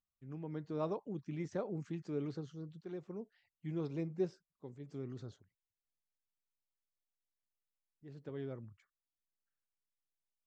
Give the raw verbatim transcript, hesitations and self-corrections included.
en un momento dado utiliza un filtro de luz azul en tu teléfono y unos lentes con filtro de luz azul. Y eso te va a ayudar mucho.